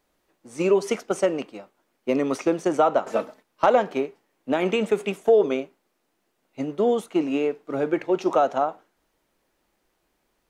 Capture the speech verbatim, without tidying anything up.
Zero point six percent ने किया, यानी मुस्लिम से ज्यादा ज्यादा। हालांकि नाइनटीन फिफ्टी फोर में हिंदूज के लिए प्रोहिबिट हो चुका था